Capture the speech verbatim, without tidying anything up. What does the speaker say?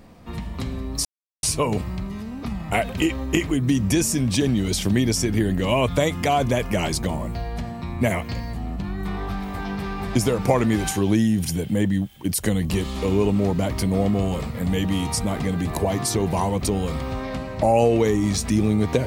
So I, it, it would be disingenuous for me to sit here and go, oh, thank God that guy's gone. Now, is there a part of me that's relieved that maybe it's going to get a little more back to normal and, and maybe it's not going to be quite so volatile and always dealing with that?